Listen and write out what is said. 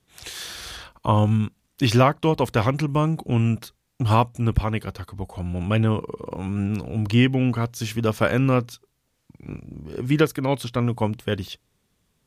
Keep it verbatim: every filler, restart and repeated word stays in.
Ähm, ich lag dort auf der Hantelbank und habe eine Panikattacke bekommen. Und meine ähm, Umgebung hat sich wieder verändert. Wie das genau zustande kommt, werde ich